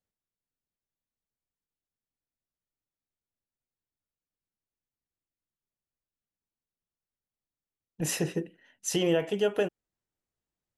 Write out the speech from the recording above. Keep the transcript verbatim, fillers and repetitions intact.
Sí, mira que yo